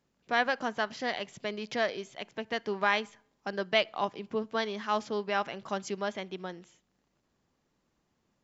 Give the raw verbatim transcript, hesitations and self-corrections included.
Private consumption expenditure is expected to rise on the back of improvement in household wealth and consumer sentiments